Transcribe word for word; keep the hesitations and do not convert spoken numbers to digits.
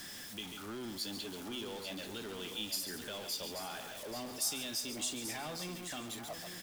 big grooves into the wheel, and it literally eats your belts alive. Along with the C N C machine housing comes